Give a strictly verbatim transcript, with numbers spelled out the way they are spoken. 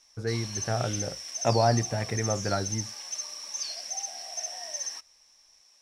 زي بتاع ال- ابو علي بتاع كريم عبد العزيز.